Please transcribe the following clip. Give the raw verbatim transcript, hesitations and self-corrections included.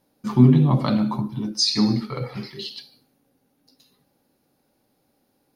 Frühling auf einer Kompilation veröffentlicht.